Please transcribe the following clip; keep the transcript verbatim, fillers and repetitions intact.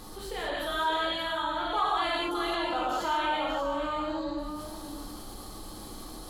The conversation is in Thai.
เสียใจอ่ะต่อไปกูจะอยู่กับใครอ่ะ